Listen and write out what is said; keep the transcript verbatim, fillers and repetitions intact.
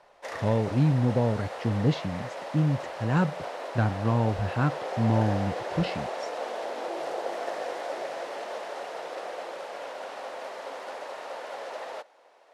کاری مبارک جنبشیست، این طلب در راه حق مانع کشیست.